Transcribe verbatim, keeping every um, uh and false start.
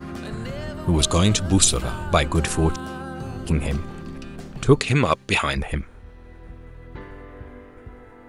who was going to Bussorah by good fortune, him, took him up behind him,